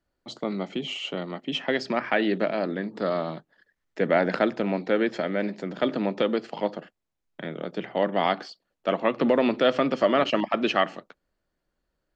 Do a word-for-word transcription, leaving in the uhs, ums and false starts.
اصلا ما فيش ما فيش حاجه اسمها حي بقى اللي انت تبقى دخلت المنطقه بقيت في امان. انت دخلت المنطقه بقيت في خطر. يعني دلوقتي الحوار بقى عكس. انت لو خرجت بره المنطقه فانت في امان عشان محدش عارفك.